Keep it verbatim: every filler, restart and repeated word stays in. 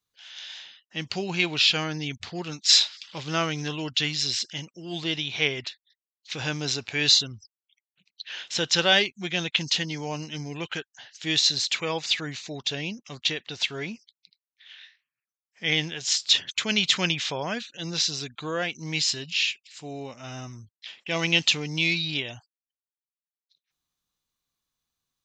And Paul here was showing the importance of knowing the Lord Jesus and all that he had for him as a person. So today we're going to continue on and we'll look at verses twelve through fourteen of chapter three. And it's twenty twenty-five, and this is a great message for um, going into a new year.